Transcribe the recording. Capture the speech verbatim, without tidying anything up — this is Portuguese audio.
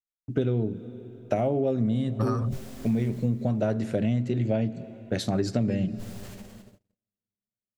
pelo tal alimento, uhum. com, meio, com quantidade diferente, ele vai personalizar também.